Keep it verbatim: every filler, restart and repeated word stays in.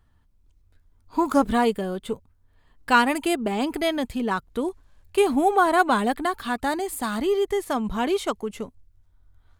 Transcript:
હું ગભરાઈ ગયો છું કારણ કે બેંકને નથી લાગતું કે હું મારા બાળકના ખાતાને સારી રીતે સંભાળી શકું છું.